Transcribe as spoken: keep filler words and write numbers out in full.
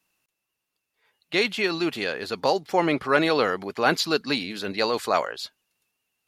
Gagea lutea is a bulb-forming perennial herb with lanceolate leaves and yellow flowers.